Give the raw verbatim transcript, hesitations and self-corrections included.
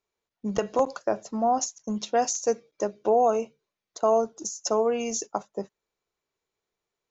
The book that most interested the boy told stories of the